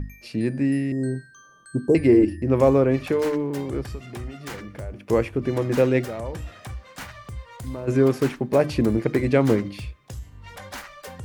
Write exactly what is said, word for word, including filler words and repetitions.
E, e peguei. E no Valorant eu, eu sou bem mediano, cara. Tipo, eu acho que eu tenho uma mira legal, mas eu sou, tipo, platina, nunca peguei diamante.